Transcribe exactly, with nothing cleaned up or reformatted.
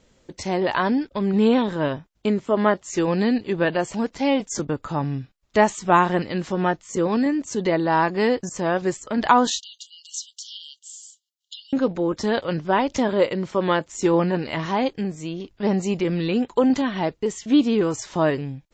Hotel an, um nähere Informationen über das Hotel zu bekommen. Das waren Informationen zu der Lage, Service und Ausstattung des Hotels. Angebote und weitere Informationen erhalten Sie, wenn Sie dem Link unterhalb des Videos folgen.